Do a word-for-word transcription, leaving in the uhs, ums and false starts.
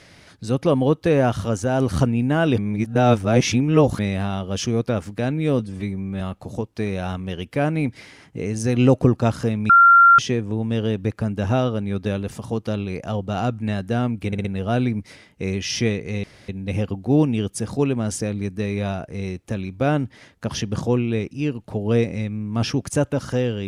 זאת למרות ההכרזה על חנינה למידע וייש ימלוך מהרשויות האפגניות ועם הכוחות האמריקנים. זה לא כל כך מתקשה, והוא אומר בקנדהר, אני יודע לפחות על ארבעה בני אדם, גנרלים שנהרגו, נרצחו למעשה על ידי הטליבן, כך שבכל עיר קורה משהו קצת אחר.